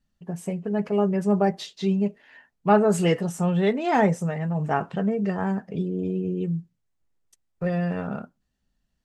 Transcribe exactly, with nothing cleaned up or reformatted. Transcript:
Tá sempre naquela mesma batidinha. Mas as letras são geniais, né? Não dá para negar. E